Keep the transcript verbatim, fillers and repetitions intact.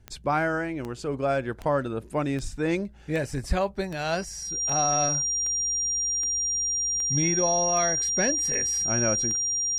inspiring, and we're so glad you're part of the funniest thing. Yes, it's helping us uh, meet all our expenses. I know. It's incredible.